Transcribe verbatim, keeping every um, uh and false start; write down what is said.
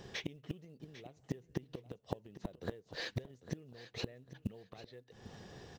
including in last year's State of the Province address. There is still no plan, no budget,